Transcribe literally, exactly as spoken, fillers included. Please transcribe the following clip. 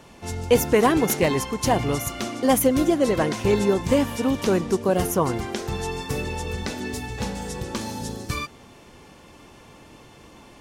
Esperamos que al escucharlos, la semilla del Evangelio dé fruto en tu corazón.